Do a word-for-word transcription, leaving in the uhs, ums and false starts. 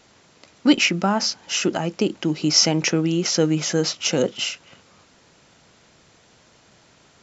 which bus should I take to His Sanctuary Services Church